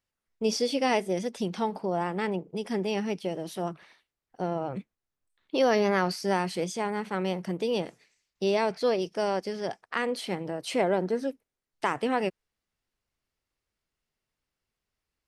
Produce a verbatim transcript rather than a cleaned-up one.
你失去一个孩子也是挺痛苦的啦，那你你肯定也会觉得说，呃，幼儿园老师啊，学校那方面肯定也也要做一个就是安全的确认，就是打电话给